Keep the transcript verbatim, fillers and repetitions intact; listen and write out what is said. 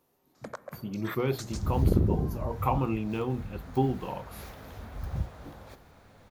The university constables are commonly known as bulldogs.